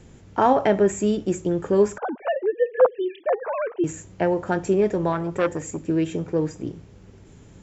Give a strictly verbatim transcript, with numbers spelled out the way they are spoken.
Our embassy is in close contact and will continue to monitor the situation closely.